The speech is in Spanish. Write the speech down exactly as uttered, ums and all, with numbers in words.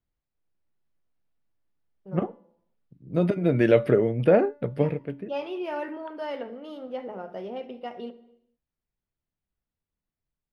¿No? No. No te entendí la pregunta. ¿Lo puedes repetir? ¿Quién ideó el mundo de los ninjas, las batallas épicas y